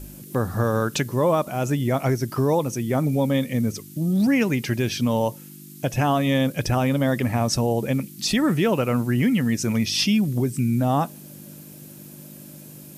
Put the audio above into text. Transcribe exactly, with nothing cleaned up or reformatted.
for her to grow up as a young, as a girl and as a young woman in this really traditional Italian, Italian-American household. And she revealed that on Reunion recently, she was not